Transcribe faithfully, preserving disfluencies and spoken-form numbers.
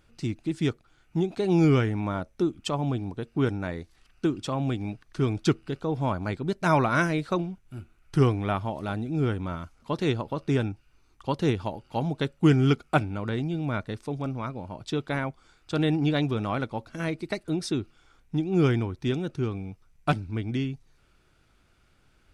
thì cái việc những cái người mà tự cho mình một cái quyền này, tự cho mình thường trực cái câu hỏi mày có biết tao là ai hay không? Ừ. Thường là họ là những người mà có thể họ có tiền, có thể họ có một cái quyền lực ẩn nào đấy, nhưng mà cái phong văn hóa của họ chưa cao. Cho nên như anh vừa nói là có hai cái cách ứng xử. Những người nổi tiếng là thường ẩn mình đi.